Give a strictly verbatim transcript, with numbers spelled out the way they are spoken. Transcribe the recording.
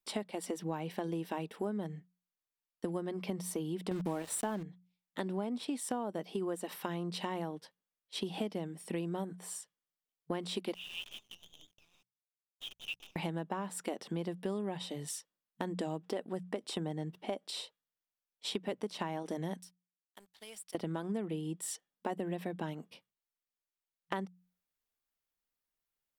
took as his wife a Levite woman. The woman conceived and bore a son, and when she saw that he was a fine child, she hid him three months. When she could for him a basket made of bulrushes, and daubed it with bitumen and pitch. She put the child in it, and placed it among the reeds by the river bank. And